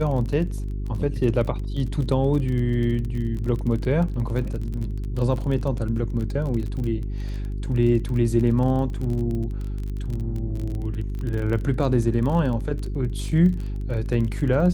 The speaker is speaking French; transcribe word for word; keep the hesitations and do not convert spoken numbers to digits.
en tête, en fait, il y a de la partie tout en haut du, du bloc moteur. Donc en fait, t'as- donc, dans un premier temps, tu as le bloc moteur où il y a tous les, tous les, tous les éléments, tout, tout les- la la plupart des éléments. Et en fait, au-dessus, tu as une culasse